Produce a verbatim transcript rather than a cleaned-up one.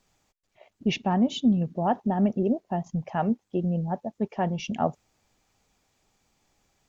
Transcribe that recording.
Die spanischen Newport nahmen ebenfalls im Kampf gegen die nordafrikanischen Aufständischen